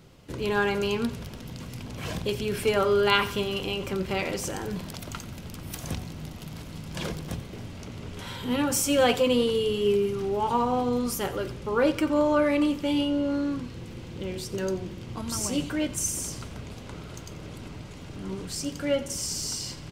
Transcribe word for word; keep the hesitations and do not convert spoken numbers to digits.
You know what I mean? If you feel lacking in comparison. I don't see like any walls that look breakable or anything. There's no secrets. No secrets.